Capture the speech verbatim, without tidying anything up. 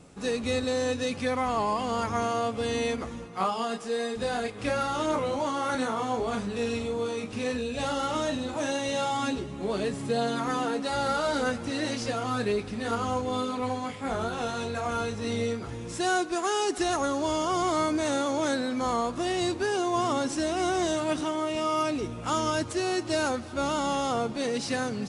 تقل ذكرى عظيمة أتذكر وانا واهلي وكل العيال، والسعادة تشاركنا وروح العزيمة. سبعة أعوام والماضي بواسع خيالي، أتدفى بشمس